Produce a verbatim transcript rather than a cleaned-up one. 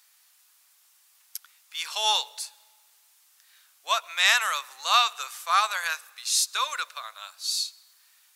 Behold, what manner of love the Father hath bestowed upon us,